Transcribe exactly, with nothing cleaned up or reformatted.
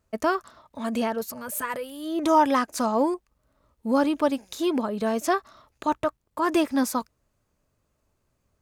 त अँध्यारोसँग साह्रै डर लाग्छ हौ। वरिपरि के भइरहेछ पटक्क देख्न सक्